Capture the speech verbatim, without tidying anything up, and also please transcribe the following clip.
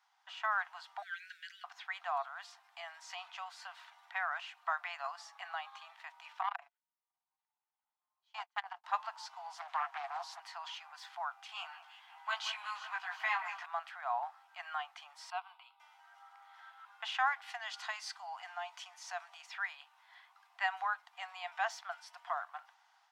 Bouchard was born the middle of three daughters in Saint Joseph Parish, Barbados, in nineteen fifty-five. She attended public schools in Barbados until she was fourteen, when she moved with her family to Montreal in nineteen seventy. Bouchard finished high school in nineteen seventy-three, then worked in the investments department